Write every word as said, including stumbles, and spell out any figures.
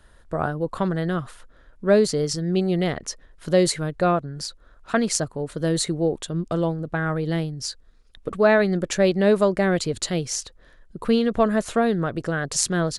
briar were common enough, roses and mignonette for those who had gardens, honeysuckle for those who walked along the bowery lanes. But wearing them betrayed no vulgarity of taste. The queen upon her throne might be glad to smell at